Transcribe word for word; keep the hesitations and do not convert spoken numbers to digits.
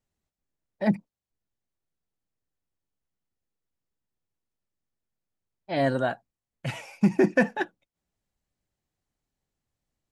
Es verdad.